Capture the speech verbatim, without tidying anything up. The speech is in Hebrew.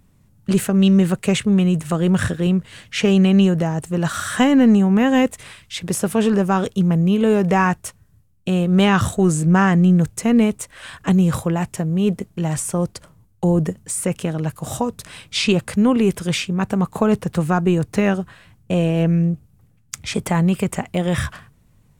לפעמים מבקש ממני דברים אחרים שאינני יודעת, ולכן אני אומרת שבסופו של דבר, אם אני לא יודעת מאה אחוז מה אני נותנת, אני יכולה תמיד לעשות עוד סקר לקוחות, שיקנו לי את רשימת המכולת הטובה ביותר, שתעניק את הערך